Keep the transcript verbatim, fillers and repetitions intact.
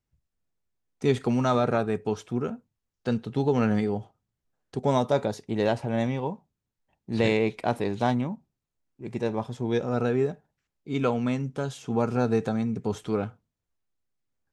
Tienes como una barra de postura, tanto tú como el enemigo. Tú cuando atacas y le das al enemigo, Sí. le haces daño, le quitas baja su vi- barra de vida y lo aumentas su barra de también de postura.